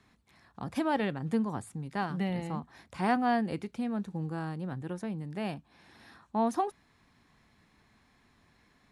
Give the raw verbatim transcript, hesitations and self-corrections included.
어, 테마를 만든 것 같습니다. 네. 그래서 다양한 에듀테인먼트 공간이 만들어져 있는데 어, 성